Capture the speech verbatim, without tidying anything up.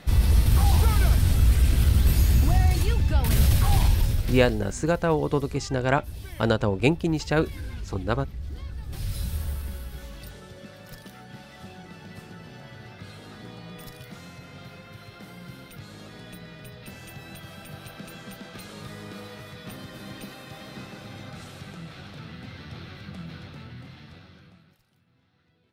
リアルな姿をお届けしながらあなたを元気にしちゃう、そんなバッ